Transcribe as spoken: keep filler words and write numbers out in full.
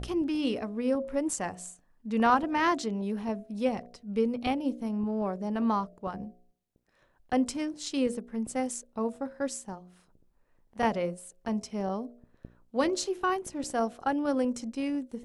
can be a real princess. Do not imagine you have yet been anything more than a mock one, until she is a princess over herself. That is, until, when she finds herself unwilling to do the